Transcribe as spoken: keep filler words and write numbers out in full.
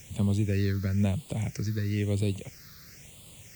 Nem az idei évben nem, tehát az idei év az egy